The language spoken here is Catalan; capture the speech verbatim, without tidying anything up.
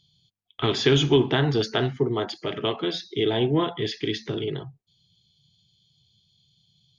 Els seus voltants estan formats per roques i l'aigua és cristal·lina.